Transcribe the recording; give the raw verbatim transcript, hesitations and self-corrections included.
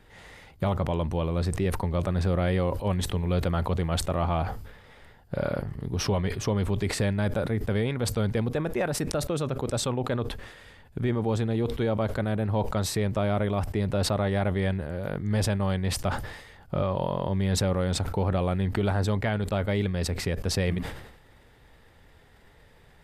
jalkapallon puolella se I F K:n kaltainen seura ei ole onnistunut löytämään kotimaista rahaa Suomi, Suomi-futikseen näitä riittäviä investointeja, mutta en mä tiedä sitten taas toisaalta, kun tässä on lukenut viime vuosina juttuja vaikka näiden Hokkansien tai Ari Lahtien tai Sara Järvien mesenoinnista omien seurojensa kohdalla, niin kyllähän se on käynyt aika ilmeiseksi, että se ei